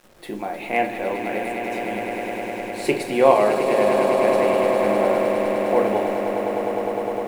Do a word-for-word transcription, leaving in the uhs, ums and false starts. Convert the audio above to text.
to my handheld, my F fifteen sixty R, uh, as a uh, portable